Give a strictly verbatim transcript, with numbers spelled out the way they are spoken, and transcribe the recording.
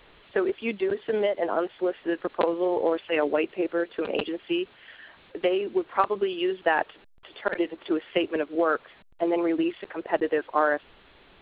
So if you do submit an unsolicited proposal or, say, a white paper to an agency, they would probably use that to turn it into a statement of work and then release a competitive R F